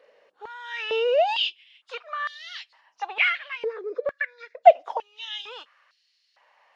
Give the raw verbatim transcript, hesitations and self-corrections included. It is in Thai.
เฮ้ยคิดมากจะไปยากอะไรล่ะมันก็ไม่เป็นไงก็เป็นคนไง